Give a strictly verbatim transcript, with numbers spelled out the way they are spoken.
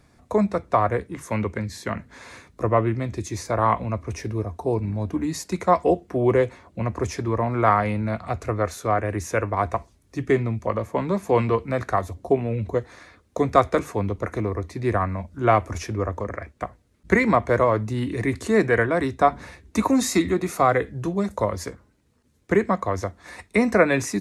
contattare il fondo pensione. Probabilmente ci sarà una procedura con modulistica oppure una procedura online attraverso area riservata. Dipende un po' da fondo a fondo, nel caso comunque contatta il fondo perché loro ti diranno la procedura corretta. Prima però di richiedere la R I T A ti consiglio di fare due cose. Prima cosa, entra nel sito